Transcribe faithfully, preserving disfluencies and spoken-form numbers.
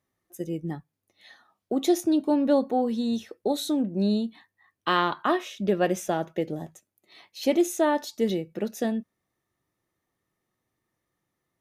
jedna. Účastníkům byl pouhých osm dní a až devadesát pět let. šedesát čtyři procent